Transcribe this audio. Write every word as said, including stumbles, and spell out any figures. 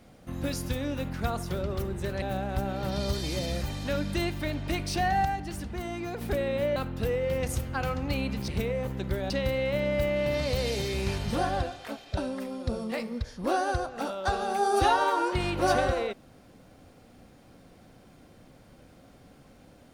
Push through the crossroads and down, yeah. No different picture, just a bigger frame. My place, I don't need to hit the ground. Change. Whoa, oh, oh, hey, whoa, oh, oh, don't need to change.